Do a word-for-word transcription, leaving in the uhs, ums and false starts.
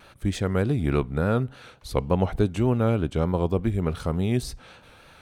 في شمالي لبنان صب محتجون لجام غضبهم الخميس